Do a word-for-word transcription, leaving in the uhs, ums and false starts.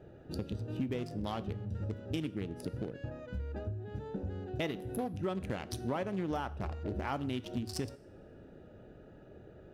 such as Cubase and Logic with integrated support. Edit full drum tracks right on your laptop without an H D system.